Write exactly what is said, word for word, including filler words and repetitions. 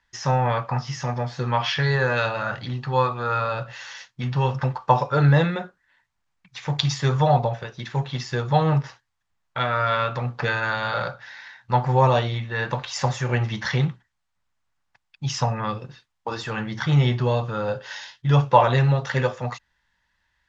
sont, heu, quand ils sont dans ce marché, heu, ils doivent, heu, ils doivent donc par eux-mêmes, il faut qu'ils se vendent en fait. Il faut qu'ils se vendent, heu, donc heu, donc voilà, ils, donc ils sont sur une vitrine. Ils sont, heu, posés sur une vitrine et ils doivent, heu, ils doivent parler, montrer leurs fonctions.